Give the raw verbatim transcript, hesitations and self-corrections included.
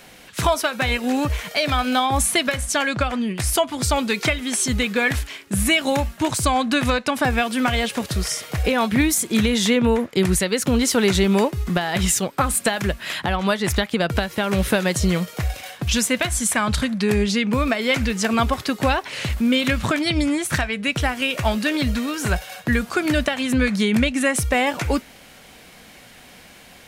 François Bayrou et maintenant Sébastien Lecornu. cent pour cent de calvitie des golfs, zéro pour cent de vote en faveur du mariage pour tous. Et en plus, il est Gémeaux. Et vous savez ce qu'on dit sur les Gémeaux ? Bah, ils sont instables. Alors moi, j'espère qu'il va pas faire long feu à Matignon. Je sais pas si c'est un truc de Gémeaux, Maëlle, de dire n'importe quoi, mais le Premier ministre avait déclaré en deux mille douze « Le communautarisme gay m'exaspère autant